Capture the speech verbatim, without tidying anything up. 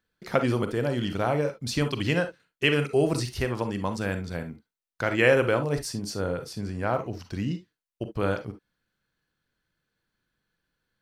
Ik ga die zo meteen aan jullie vragen. Misschien om te beginnen even een overzicht geven van die man zijn, zijn carrière bij Anderlecht sinds, uh, sinds een jaar of drie. Op, uh,